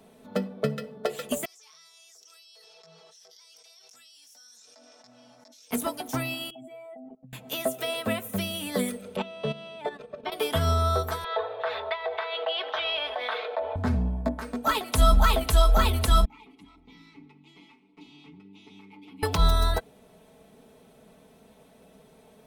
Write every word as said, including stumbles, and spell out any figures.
And smoking trees is favorite feeling. Bend it over, that thing keep jiggling. Wind it up, wind it up, wind it up. You want